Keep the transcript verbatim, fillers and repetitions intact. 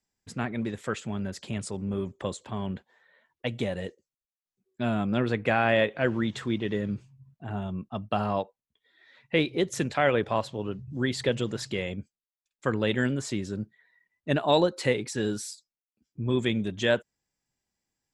It's not going to be the first one that's canceled, moved, postponed. I get it. Um, there was a guy, I, I retweeted him um, about, hey, it's entirely possible to reschedule this game for later in the season. And all it takes is moving the Jets